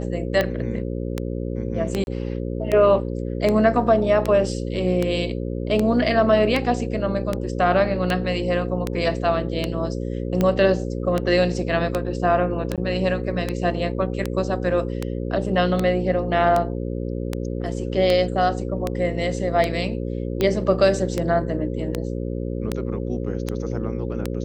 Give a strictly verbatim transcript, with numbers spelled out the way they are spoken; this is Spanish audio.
de intérprete y Ujú. así. Pero en una compañía, pues, eh, en un, en la mayoría casi que no me contestaron, en unas me dijeron como que ya estaban llenos, en otras, como te digo, ni siquiera me contestaron, en otras me dijeron que me avisarían cualquier cosa, pero al final no me dijeron nada. Así que he estado así como que en ese vaivén y es un poco decepcionante, ¿me entiendes? No te preocupes, tú estás hablando con la persona